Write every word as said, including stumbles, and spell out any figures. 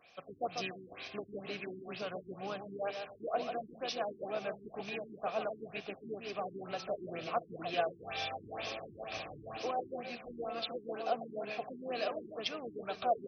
فقصة مثل وزارة الموالية وأيضا تتابع الأوامر الحكومية تتعلق بتسوية بعض المسائل العقلية. وتهدف مشروع الأمن والحكومية الأول تجاوز النقائص